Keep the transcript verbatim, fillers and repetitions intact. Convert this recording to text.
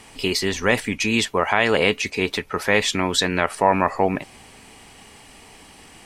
In many cases, refugees were highly educated professionals in their former home.